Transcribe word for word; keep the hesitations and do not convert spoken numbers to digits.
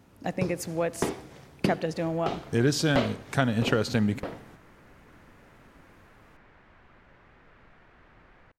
I think it's what's kept us doing well. It is uh, kind of interesting because